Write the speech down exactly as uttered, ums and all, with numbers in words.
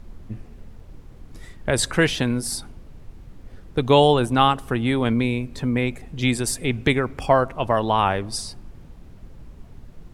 As Christians, the goal is not for you and me to make Jesus a bigger part of our lives,